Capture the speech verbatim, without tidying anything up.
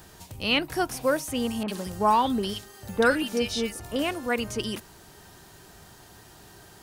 And cooks were seen handling raw meat, dirty dishes, and ready-to-eat